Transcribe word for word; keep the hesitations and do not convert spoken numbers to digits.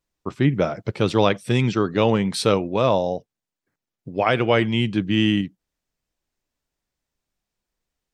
for feedback, because they're like, things are going so well. Why do I need to be